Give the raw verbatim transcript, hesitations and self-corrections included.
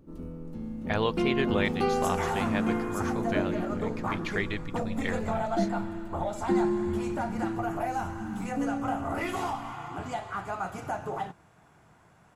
Allocated landing slots may have a commercial value and can be traded between airlines.